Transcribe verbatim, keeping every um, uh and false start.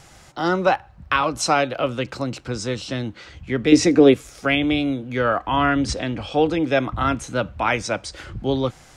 On the outside of the clinch position, you're basically framing your arms and holding them onto the biceps will look